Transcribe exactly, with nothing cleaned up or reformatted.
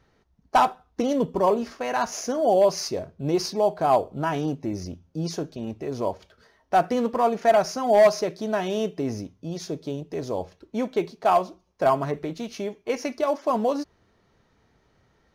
Está tendo proliferação óssea nesse local, na êntese. Isso aqui é entesófito. Está tendo proliferação óssea aqui na êntese. Isso aqui é entesófito. E o que que causa? Trauma repetitivo. Esse aqui é o famoso